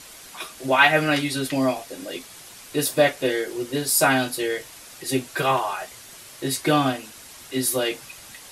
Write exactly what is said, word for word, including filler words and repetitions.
why haven't I used this more often? Like, this Vector with this silencer is a god. This gun is like